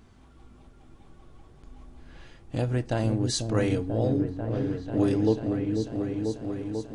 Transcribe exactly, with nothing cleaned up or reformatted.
Every time we spray a wall, we look